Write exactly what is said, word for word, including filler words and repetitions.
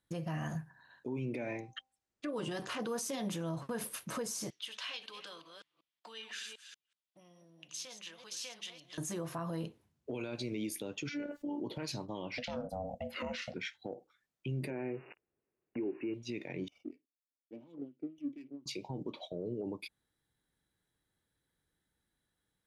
界感都应该。就我觉得太多限制了，会会限，就太多的额规束，嗯，限制会限制你的自由发挥。我了解你的意思了，就是我突然想到了，是这样的，开始的时候应该有边界感一些，然后呢，根据对方情况不同，我们